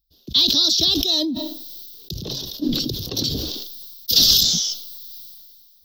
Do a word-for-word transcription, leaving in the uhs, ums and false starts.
I call shotgun.